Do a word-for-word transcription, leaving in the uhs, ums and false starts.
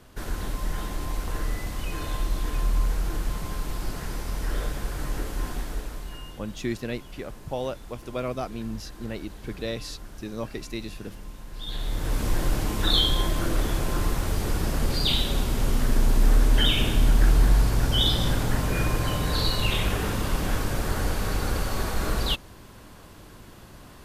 On Tuesday night, Peter Pawlett with the winner. That means United progress to the knockout stages for the